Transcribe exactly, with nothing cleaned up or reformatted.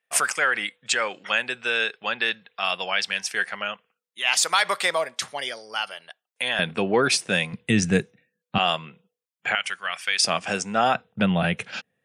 For clarity, Joe, when did the when did uh, the Wise Man Sphere come out? Yeah, so my book came out in twenty eleven. And the worst thing is that um, Patrick Rothfuss has not been like,